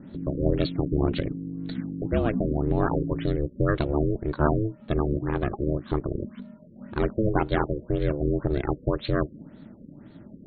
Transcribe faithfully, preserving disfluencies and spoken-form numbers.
but we're just don't want to. We feel like we want more opportunity here to learn and grow than we have at our company. I'm excited about the opportunity to learn from the output here.